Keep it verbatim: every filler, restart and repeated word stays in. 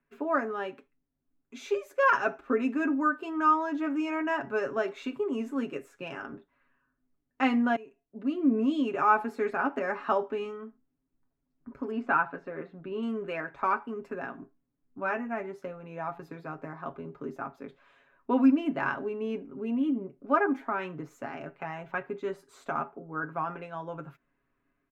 before, and like, she's got a pretty good working knowledge of the internet, but like, she can easily get scammed. And like, we need officers out there helping police officers, being there, talking to them. Why did I just say we need officers out there helping police officers? Well, we need that. We need, we need what I'm trying to say, okay? If I could just stop word vomiting all over the